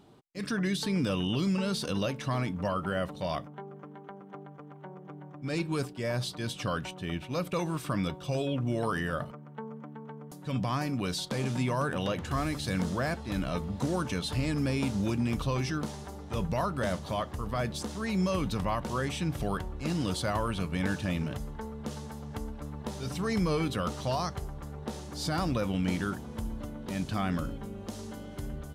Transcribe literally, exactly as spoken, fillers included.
Introducing the Luminous Electronic Bar Graph Clock. Made with gas discharge tubes left over from the Cold War era. Combined with state-of-the-art electronics and wrapped in a gorgeous handmade wooden enclosure, the Bar Graph Clock provides three modes of operation for endless hours of entertainment. The three modes are clock, sound level meter, and timer.